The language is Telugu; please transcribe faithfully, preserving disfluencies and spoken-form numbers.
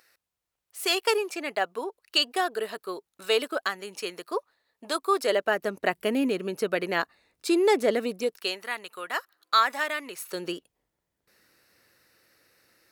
సేకరించిన డబ్బు కిగ్గా గృహకు వెలుగు అందించేందుకు దుకు జలపాతం ప్రక్కనే నిర్మించబడిన చిన్న జలవిద్యుత్ కేంద్రాన్ని కూడా ఆధారాన్నిస్తుంది.